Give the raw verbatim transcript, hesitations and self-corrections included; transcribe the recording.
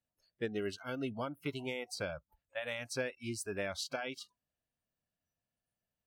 then there is only one fitting answer. That answer is that our state